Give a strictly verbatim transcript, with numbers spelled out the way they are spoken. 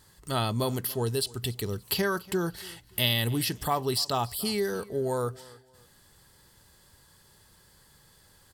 uh, moment for this particular character, and we should probably stop here, or